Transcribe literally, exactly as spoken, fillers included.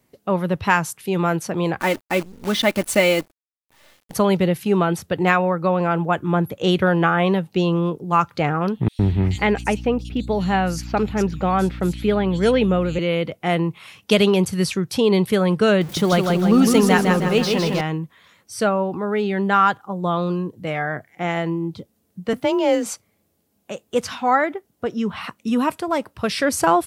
over the past few months. I mean, I, I wish I could say it, it's only been a few months, but now we're going on, what, month eight or nine of being locked down. Mm-hmm. And I think people have sometimes gone from feeling really motivated and getting into this routine and feeling good to like, to like, like losing, losing that, that motivation, motivation again. So, Marie, you're not alone there. And the thing is, it's hard, but you ha- you have to like push yourself